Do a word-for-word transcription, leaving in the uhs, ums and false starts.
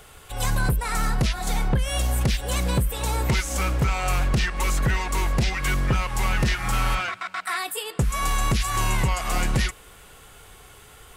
Высота небоскребов будет напоминать.